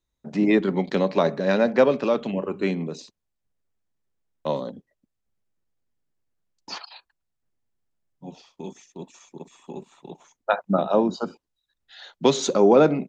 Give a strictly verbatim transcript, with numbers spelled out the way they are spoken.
دير ممكن اطلع الجبل، يعني أنا الجبل طلعته مرتين بس. اه يعني. اوف اوف اوف اوف اوف اوف. احنا اوسط. بص اولا